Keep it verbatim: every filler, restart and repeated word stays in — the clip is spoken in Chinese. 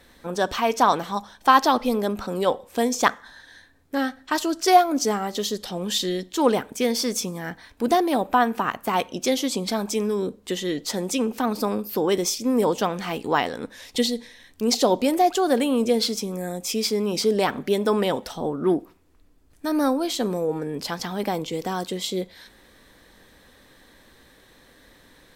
忙着拍照，然后发照片跟朋友分享。那他说这样子啊，就是同时做两件事情啊，不但没有办法在一件事情上进入就是沉浸放松所谓的心流状态以外了呢，就是你手边在做的另一件事情呢，其实你是两边都没有投入。那么为什么我们常常会感觉到就是